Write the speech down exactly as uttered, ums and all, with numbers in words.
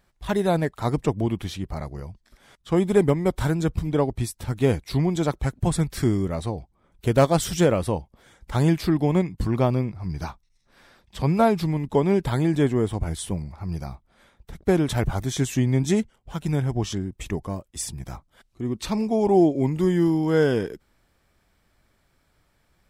팔 일 안에 가급적 모두 드시기 바라고요. 저희들의 몇몇 다른 제품들하고 비슷하게 주문 제작 백 퍼센트라서 게다가 수제라서 당일 출고는 불가능합니다. 전날 주문건을 당일 제조해서 발송합니다. 택배를 잘 받으실 수 있는지 확인을 해보실 필요가 있습니다. 그리고 참고로 온두유의